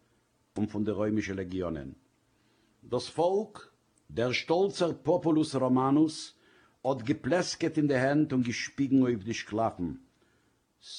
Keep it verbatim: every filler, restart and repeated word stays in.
und von den römischen Legionen. Das Volk, der stolzer Populus Romanus, hat gepläsket in der Hand und gespiegen auf die Sklaven.